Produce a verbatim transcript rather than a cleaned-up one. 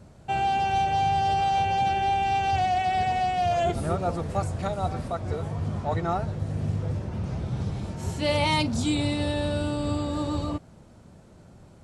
Man hört also fast keine Artefakte. Original? Thank you.